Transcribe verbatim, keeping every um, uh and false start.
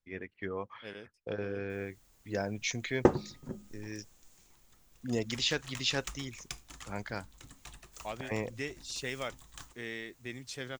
gerekiyor. Evet. Ee, yani çünkü e, ya gidişat gidişat değil kanka. Abi yani... bir de şey var. E, benim çevrem